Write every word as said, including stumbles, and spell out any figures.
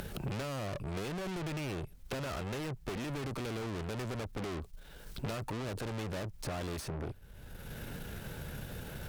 నా మేనల్లుడిని తన అన్నయ్య పెళ్లి వేడుకలలో ఉండనివ్వనప్పుడు నాకు అతని మీద చాలేసింది.